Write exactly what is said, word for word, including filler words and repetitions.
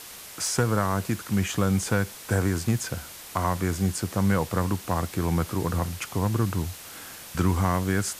se vrátit k myšlence té věznice. A věznice tam je opravdu pár kilometrů od Havlíčkova Brodu. Druhá věc,